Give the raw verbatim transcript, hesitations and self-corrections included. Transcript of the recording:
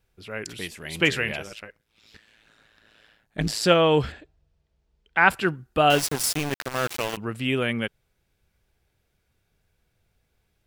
right? Space Ranger. Space Ranger, yes. That's right. And so after Buzz has seen the commercial revealing that